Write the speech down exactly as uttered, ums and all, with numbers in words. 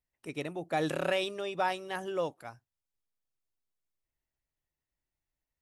que quieren buscar el reino y vainas locas.